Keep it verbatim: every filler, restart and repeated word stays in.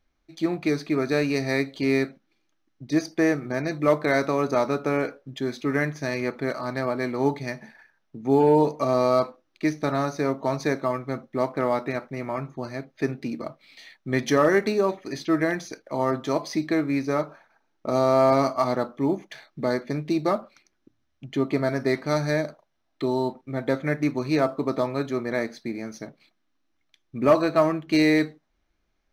क्योंकि उसकी वजह ये है कि जिस पे मैंने ब्लॉग कराया था और ज़्यादातर जो स्टूडेंट्स हैं या फिर आने वाले लोग हैं वो आ, किस तरह से और कौन से अकाउंट में ब्लॉक करवाते हैं अपनी अमाउंट, वो है फिनतीबा। मेजॉरिटी ऑफ स्टूडेंट्स और job seeker visa are approved by फिनतीबा, जो कि मैंने देखा है, तो मैं डेफिनेटली वही आपको बताऊंगा जो मेरा एक्सपीरियंस है। ब्लॉग अकाउंट के